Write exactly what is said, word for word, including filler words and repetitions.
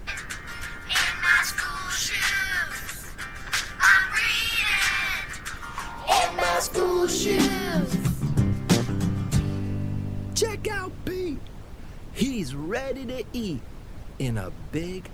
School shoes. Check out Pete. He's ready to eat in a big